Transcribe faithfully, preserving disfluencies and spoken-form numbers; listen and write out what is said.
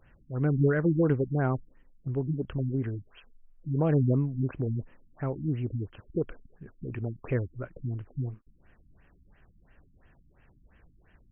Remember every word of it now, and we'll give it to my readers, reminding them once more how easy it is to skip if they do not care for that kind of thing.